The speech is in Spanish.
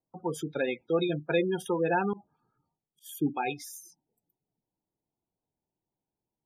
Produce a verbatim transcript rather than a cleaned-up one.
por su trayectoria en Premio Soberano, su país.